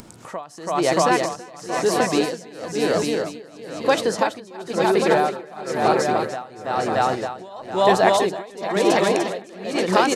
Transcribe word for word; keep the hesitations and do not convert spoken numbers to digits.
crosses the x-axis. This would be zero. zero. The question is, how can you figure out approximate value? value? Well, there's actually great technique.